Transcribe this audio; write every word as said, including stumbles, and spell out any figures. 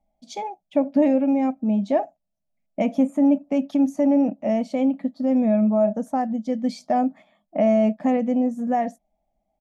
için çok da yorum yapmayacağım. E, kesinlikle kimsenin e, şeyini kötülemiyorum bu arada. Sadece dıştan e, Karadenizliler